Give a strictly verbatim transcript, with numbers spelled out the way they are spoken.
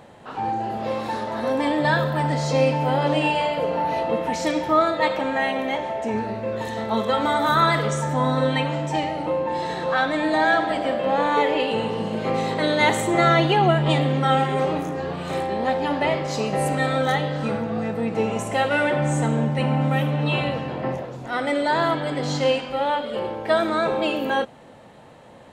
I'm in love with the shape of you. We push and pull like a magnet do. Although my heart is falling too, I'm in love with your body. And last night you were in my room, like your bedsheets smell like you. Every day discovering something brand new. I'm in love with the shape of you. Come on, be my